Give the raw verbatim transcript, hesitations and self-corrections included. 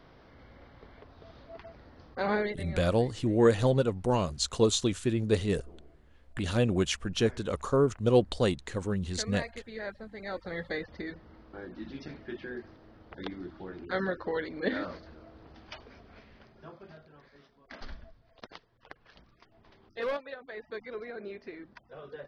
I don't have anything In battle, he wore a helmet of bronze closely fitting the head, behind which projected a curved metal plate covering his Come neck. Back if you have something else on your face, too. Uh, did you take a picture? Are you recording this? I'm recording this. No. Don't put nothing on Facebook. It won't be on Facebook, it'll be on YouTube. Oh, that's